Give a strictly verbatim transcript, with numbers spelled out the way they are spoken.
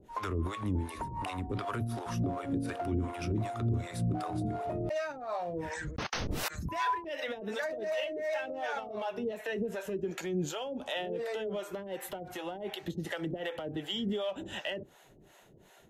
Дорогой дневник, мне не подобрать слов, чтобы описать боль и унижение, которое я испытал сегодня. Всем привет, ребята! Ну что, день второй в Алматы, я встретился с этим кринжом. Э, кто его знает, ставьте лайки, пишите комментарии под видео. Это...